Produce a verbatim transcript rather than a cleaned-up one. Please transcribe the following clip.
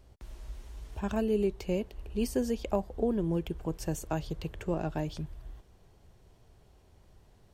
Parallelität ließe sich auch ohne Multiprozess-Architektur erreichen.